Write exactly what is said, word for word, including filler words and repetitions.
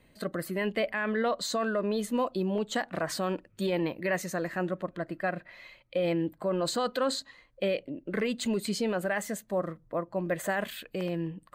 Nuestro presidente AMLO son lo mismo y mucha razón tiene. Gracias, Alejandro, por platicar eh, con nosotros. Eh, Rich, muchísimas gracias por, por conversar eh,